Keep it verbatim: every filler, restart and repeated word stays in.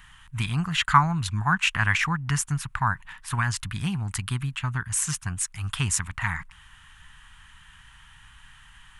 The English columns marched at a short distance apart so as to be able to give each other assistance in case of attack.